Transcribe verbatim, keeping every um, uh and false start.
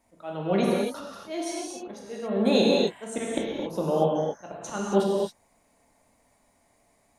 なんかあの、盛り土確定申告してるのに、私が結構その、なんかちゃんと